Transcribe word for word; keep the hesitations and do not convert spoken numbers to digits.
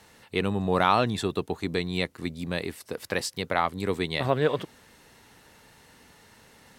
jenom morální, jsou to pochybení, jak vidíme i v trestně právní rovině. A hlavně od